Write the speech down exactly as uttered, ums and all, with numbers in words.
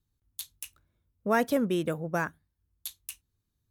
Waken bai dahu ba.